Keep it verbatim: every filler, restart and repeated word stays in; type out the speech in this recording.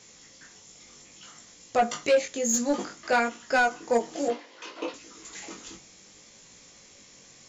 Подпевки звук ка-ка-ко-ку.